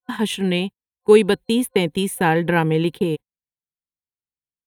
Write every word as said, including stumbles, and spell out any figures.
حشر نے کوئی بتیس تینتیس سال ڈرامے لکھے۔